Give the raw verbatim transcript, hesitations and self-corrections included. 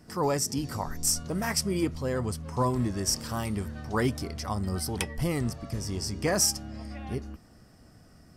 Micro S D cards. The Max Media Player was prone to this kind of breakage on those little pins because, as you guessed, it